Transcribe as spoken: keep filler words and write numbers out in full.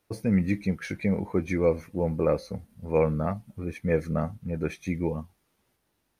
Radosnym i dzikim krzykiem uchodziła w głąb lasu, wolna, wyśmiewna, niedościgła.